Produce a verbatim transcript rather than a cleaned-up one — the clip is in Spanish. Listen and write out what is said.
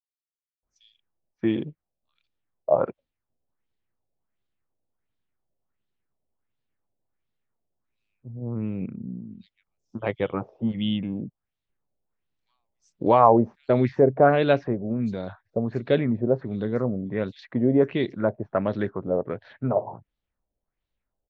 Sí, a ver. Mm, la guerra civil. Wow, está muy cerca de la segunda. Está muy cerca del inicio de la Segunda Guerra Mundial. Así que yo diría que la que está más lejos, la verdad. No.